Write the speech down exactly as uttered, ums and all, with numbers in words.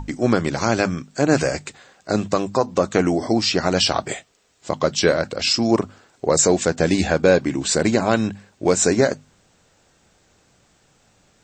أمم العالم آنذاك أن تنقض كالوحوش على شعبه، فقد جاءت أشور وسوف تليها بابل سريعا وسيأتي